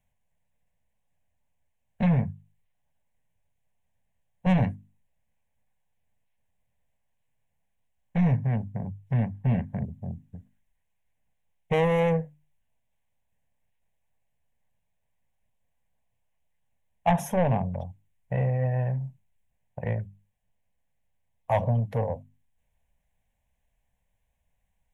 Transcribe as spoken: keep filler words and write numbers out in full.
うん、うん、うん、うん、うん、うん、うん、うん。うん。へえ、あ、そうなんだ。へえ、え、あ、本当。